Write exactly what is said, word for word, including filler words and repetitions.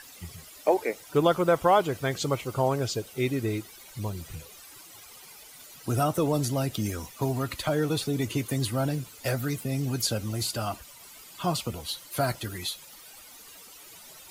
Okay. Good luck with that project. Thanks so much for calling us at eight eight eight, money pit. Without the ones like you, who work tirelessly to keep things running, everything would suddenly stop. Hospitals, factories,